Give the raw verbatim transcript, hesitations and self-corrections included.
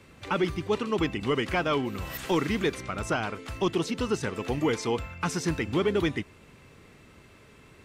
a veinticuatro noventa y nueve cada uno. O riblets para asar o trocitos de cerdo con hueso a sesenta y nueve noventa y nueve.